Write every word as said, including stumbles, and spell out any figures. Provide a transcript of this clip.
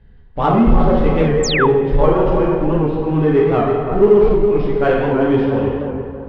পালি ভাষা শেখেন ছয় বছরের পুরনো স্কুলে লেখা পুরনো সূত্র শিক্ষায় মনোনিবেশ করে।